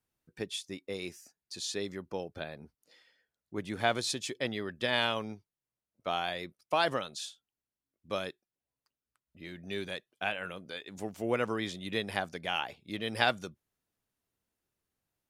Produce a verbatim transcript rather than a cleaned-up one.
pitch the eighth to save your bullpen, would you have a situation, and you were down by five runs, but you knew that, I don't know, that for, for whatever reason, you didn't have the guy. You didn't have the